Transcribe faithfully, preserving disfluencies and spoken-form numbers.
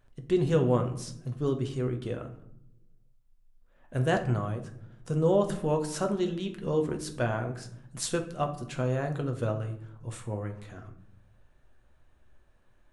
It'd been here once and will be here again. And that night, the North Fork suddenly leaped over its banks and swept up the triangular valley of Roaring Camp.